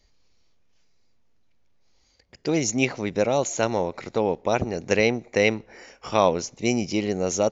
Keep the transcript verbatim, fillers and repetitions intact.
кто из них выбирал самого крутого парня dream team house две недели назад